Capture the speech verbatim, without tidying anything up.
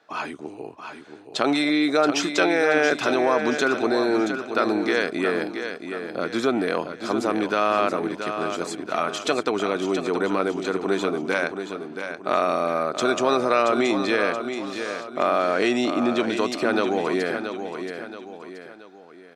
아이고, 아이고. 장기간, 장기간 출장에 다녀와 문자를 보냈다는 게, 예, 예, 아, 늦었네요. 아, 감사합니다. 라고 이렇게 보내주셨습니다. 아, 출장 갔다 오셔가지고 이제 오랜만에 문자를 보내셨는데, 아, 전에 좋아하는 사람이 이제, 아, 애인이 있는지 없는지 어떻게 하냐고, 예.